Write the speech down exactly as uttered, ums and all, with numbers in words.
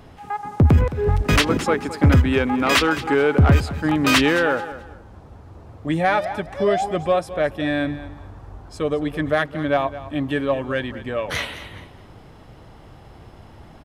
It looks like it's going to be another good ice cream year. We have to push the bus back in so that we can vacuum it out and get it all ready to go.